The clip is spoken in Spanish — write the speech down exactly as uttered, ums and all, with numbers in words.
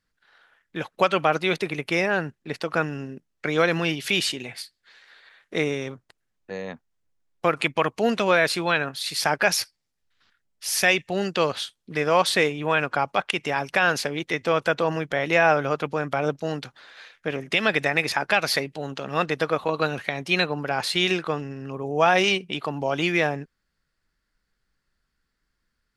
Los cuatro partidos este que le quedan les tocan rivales muy difíciles. Eh, Sí, Porque por puntos voy a decir, bueno, si sacas seis puntos de doce y bueno, capaz que te alcanza, ¿viste? Todo está todo muy peleado, los otros pueden perder puntos. Pero el tema es que tenés que sacar seis puntos, ¿no? Te toca jugar con Argentina, con Brasil, con Uruguay y con Bolivia.